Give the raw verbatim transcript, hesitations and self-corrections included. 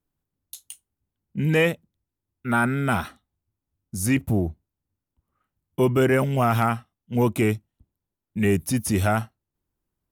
Nne na nna zipụ obere nwa ha nwoke n'etiti ha.